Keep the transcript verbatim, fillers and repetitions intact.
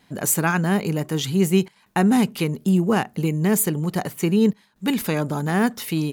أسرعنا إلى تجهيز أماكن إيواء للناس المتأثرين بالفيضانات في